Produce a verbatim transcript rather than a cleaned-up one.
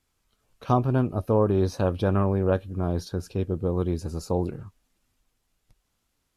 Competent authorities have generally recognized his capabilities as a soldier.